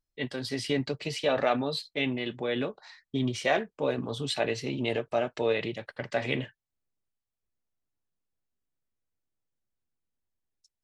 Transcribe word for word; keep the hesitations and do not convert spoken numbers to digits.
Entonces siento que si ahorramos en el vuelo inicial, podemos usar ese dinero para poder ir a Cartagena.